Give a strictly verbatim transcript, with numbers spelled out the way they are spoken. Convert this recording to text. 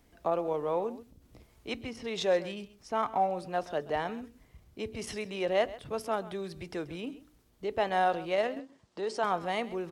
Ottawa Road, Épicerie Jolie, cent onze Notre-Dame, Épicerie Lirette, soixante-douze Bitobi, Dépanneur Riel, deux cent vingt Boulevard